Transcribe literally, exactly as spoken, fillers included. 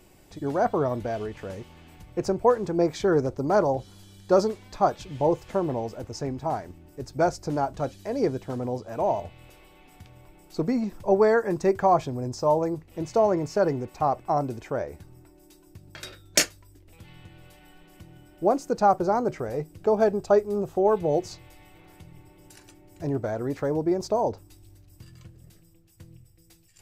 to your wraparound battery tray, it's important to make sure that the metal doesn't touch both terminals at the same time. It's best to not touch any of the terminals at all. So be aware and take caution when installing, installing and setting the top onto the tray. Once the top is on the tray, go ahead and tighten the four bolts and your battery tray will be installed.